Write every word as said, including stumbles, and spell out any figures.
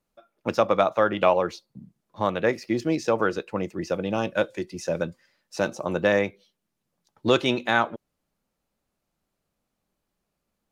It's up about thirty dollars on the day. Excuse me. Silver is at twenty-three seventy-nine, up fifty-seven cents on the day. Looking at